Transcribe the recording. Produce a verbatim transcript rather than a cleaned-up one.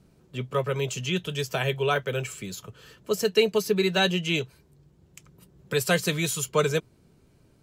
de propriamente dito, de estar regular perante o fisco. Você tem possibilidade de prestar serviços, por exemplo,